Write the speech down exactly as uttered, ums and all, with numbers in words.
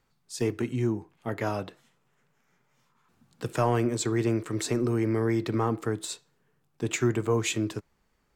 Say, but you are God. The following is a reading from Saint Louis Marie de Montfort's The True Devotion to